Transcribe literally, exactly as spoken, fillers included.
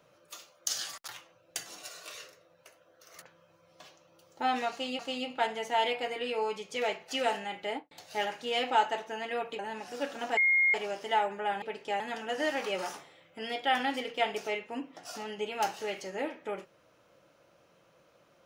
അപ്പോൾ നമുക്ക് ഈ ഈ പഞ്ചസാരയൊക്കെ അതിൽ യോജിച്ച് വറ്റി വന്നിട്ട് ഇളക്കിയ പാത്രത്തിൽ നിന്ന് ഒട്ടി നമുക്ക് കിട്ടുന്ന പരുവത്തിലാവുമ്പോഴാണ് പിടിക്കാതെ നമ്മളത് റെഡിയാവുക. എന്നിട്ടാണ് ഇതിലേക്ക് അണ്ടിപ്പരിപ്പും മുന്തിരിയും വറുത്ത് വെച്ചത് ഇട്ട് കൊടുക്കുക.